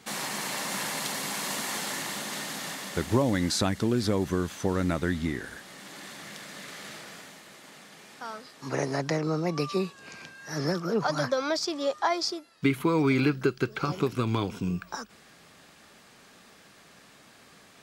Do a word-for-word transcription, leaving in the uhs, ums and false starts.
The growing cycle is over for another year. Before we lived at the top of the mountain.